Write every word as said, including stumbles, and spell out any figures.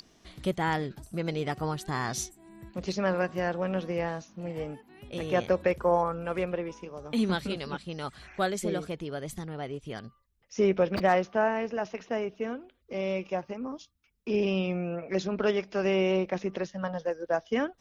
¿Qué tal? Bienvenida, ¿cómo estás? Muchísimas gracias, buenos días, muy bien. Aquí eh, a tope con Noviembre Visigodo. Imagino, imagino. ¿Cuál es sí. el objetivo de esta nueva edición? Sí, pues mira, esta es la sexta edición eh, que hacemos y es un proyecto de casi tres semanas de duración